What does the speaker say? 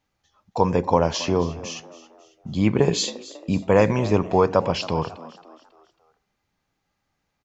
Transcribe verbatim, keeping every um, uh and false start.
Condecoracions, llibres i premis del poeta pastor.